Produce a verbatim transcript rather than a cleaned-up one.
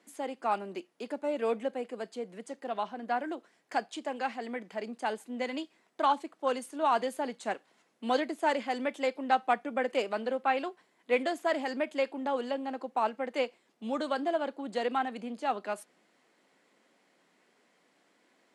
సరికానుంది. ఇకపై రోడ్లపైకి వచ్చే ద్విచక్ర వాహనదారులు ఖచ్చితంగా హెల్మెట్ ధరించాల్సిందేనని ట్రాఫిక్ పోలీసులు ఆదేశాలిచ్చారు. మొదటిసారి హెల్మెట్ లేకుండా పట్టుబడితే వంద రూపాయలు, రెండోసారి హెల్మెట్ లేకుండా ఉల్లంఘనకు పాల్పడితే మూడు వందల వరకు జరిమానా విధించే అవకాశం.